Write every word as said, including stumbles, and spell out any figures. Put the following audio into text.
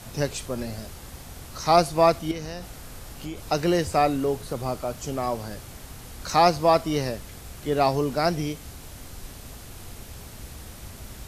अध्यक्ष बने हैं। ख़ास बात यह है कि अगले साल लोकसभा का चुनाव है। ख़ास बात यह है कि राहुल गांधी